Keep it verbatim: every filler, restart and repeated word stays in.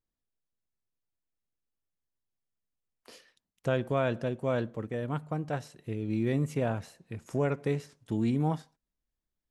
Tal cual, tal cual, porque además cuántas eh, vivencias eh, fuertes tuvimos